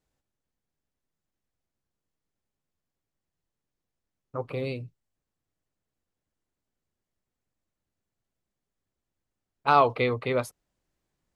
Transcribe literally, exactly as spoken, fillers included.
Ok, ah, ok, ok,